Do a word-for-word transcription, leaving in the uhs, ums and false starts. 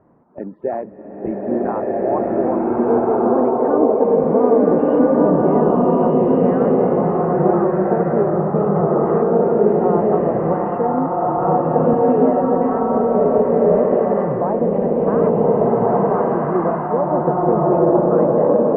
Instead, they do not want war. When it comes to the drone, the shooting down of the American drone certainly was seen as an act uh, of aggression. Uh, some see it as an act of maybe even inviting an attack upon the U S What was the thinking behind that?